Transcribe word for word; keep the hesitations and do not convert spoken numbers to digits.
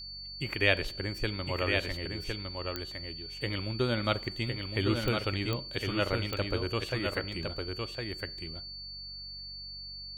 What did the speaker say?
y crear experiencias memorables, crear en, experiencias ellos. memorables en ellos. En el mundo del marketing, en el, mundo el uso del, del sonido es una herramienta poderosa y efectiva.